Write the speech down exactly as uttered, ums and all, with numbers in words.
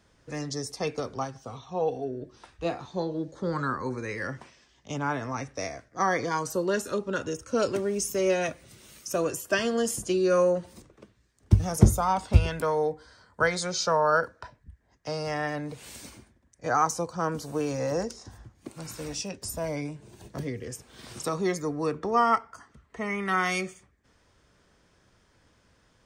and just take up like the whole, that whole corner over there. And I didn't like that. All right, y'all. So let's open up this cutlery set. So it's stainless steel. It has a soft handle, razor sharp. And it also comes with, let's see, it should say, oh, here it is. So here's the wood block, paring knife.